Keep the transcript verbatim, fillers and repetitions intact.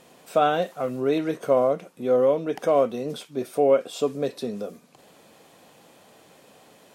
Verify and re-record your own recordings before submitting them.